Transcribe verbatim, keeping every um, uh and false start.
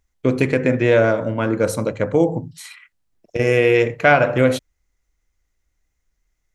Eu tenho que atender a uma ligação daqui a pouco. É, cara, eu